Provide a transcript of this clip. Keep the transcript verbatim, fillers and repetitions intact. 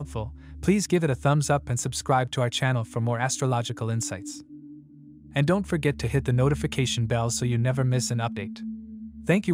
helpful, please give it a thumbs up and subscribe to our channel for more astrological insights. And don't forget to hit the notification bell so you never miss an update. Thank you.